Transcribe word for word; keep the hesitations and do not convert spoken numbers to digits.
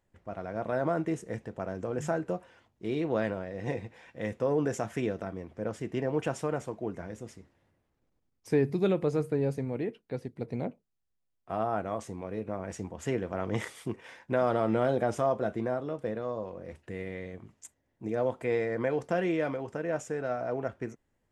para la garra de mantis, este para el doble salto. Y bueno, eh, es todo un desafío también. Pero sí, tiene muchas zonas ocultas, eso sí. Sí, ¿tú te lo pasaste ya sin morir? ¿Casi platinar? Ah, no, sin morir, no, es imposible para mí. No, no, no he alcanzado a platinarlo, pero este, digamos que me gustaría, me gustaría hacer a- algunas